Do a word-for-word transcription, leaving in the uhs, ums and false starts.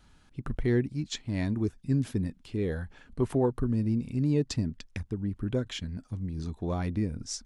He prepared each hand with infinite care before permitting any attempt at the reproduction of musical ideas.